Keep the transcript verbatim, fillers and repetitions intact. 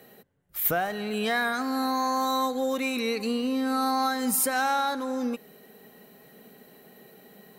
فلينظر الإنسان